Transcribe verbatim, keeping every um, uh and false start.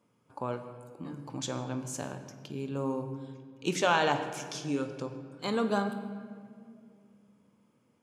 הכל, כמו שהם אומרים בסרט. כאילו, אי אפשר היה להתקיע אותו. אין לו גם